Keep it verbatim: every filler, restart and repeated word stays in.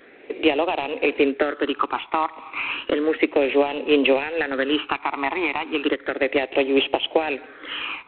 Dialogarán el pintor Perico Pastor, el músico Joan Guinjoan, la novelista Carme Riera y el director de teatro Lluís Pascual.